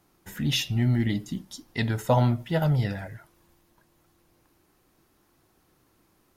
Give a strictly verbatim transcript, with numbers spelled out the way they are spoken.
Le flysch nummulitique est de forme pyramidale.